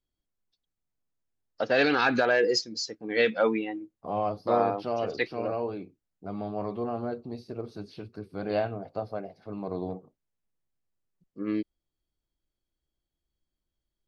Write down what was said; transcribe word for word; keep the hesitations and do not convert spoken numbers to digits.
تقريبا عدى عليا الاسم بس كان غايب قوي يعني. اه أصل هو فمش اتشهر هفتكره اتشهر لا. أوي لما مارادونا مات، ميسي لبس تيشيرت الفريق واحتفل احتفال مارادونا.